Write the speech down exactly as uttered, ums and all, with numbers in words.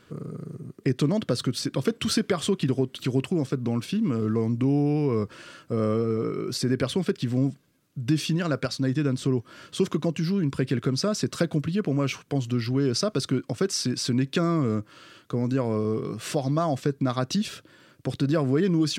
euh, étonnante parce que c'est, en fait tous ces persos qu'ils re- qu'ils retrouvent en fait dans le film, euh, Lando, euh, euh, c'est des persos en fait qui vont définir la personnalité d'Han Solo. Sauf que quand tu joues une préquelle comme ça, c'est très compliqué pour moi, je pense, de jouer ça parce que en fait c'est, ce n'est qu'un euh, comment dire euh, format en fait narratif. Pour te dire, vous voyez, nous aussi,